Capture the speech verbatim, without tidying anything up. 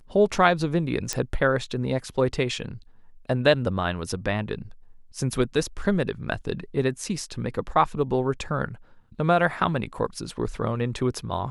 Whole tribes of Indians had perished in the exploitation, and then the mine was abandoned, since with this primitive method it had ceased to make a profitable return, no matter how many corpses were thrown into its maw.